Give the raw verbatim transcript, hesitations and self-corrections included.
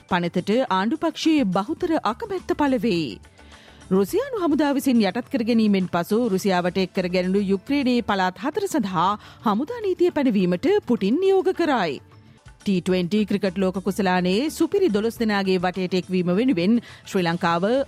පනතට ආණ්ඩු පක්ෂයේ බහුතර අකමැත්ත පළ වේ. රුසියානු හමුදාව විසින් යටත් කර ගැනීමෙන් පසු රුසියාවට එක් කර ගැනුණු යුක්‍රේනයේ පළාත් හතර සඳහා හමුදා නීතිය පැනවීමට පුටින් නියෝග කරයි. ටී ට්වෙන්ටි ක්‍රිකට් ලෝක කුසලානයේ සුපිරි දොළොස් දෙනාගේ වටේට එක්වීම වෙනුවෙන් ශ්‍රී ලංකාව